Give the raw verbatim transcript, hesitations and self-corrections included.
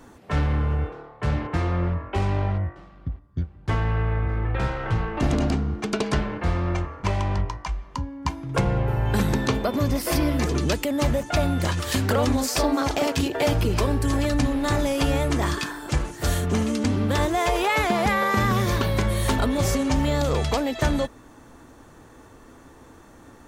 Vamos a decirlo, no es que nos detenga. Cromosoma equis equis, construyendo una leyenda. Una leyenda. Vamos sin miedo, conectando.